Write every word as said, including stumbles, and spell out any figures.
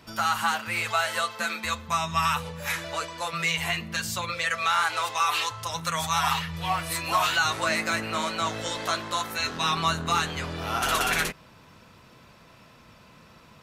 Estás arriba, yo te envío pa' abajo. Voy con mi gente, son mi hermano, vamos todos drogados. Si no la juega y no nos gusta, entonces vamos al baño.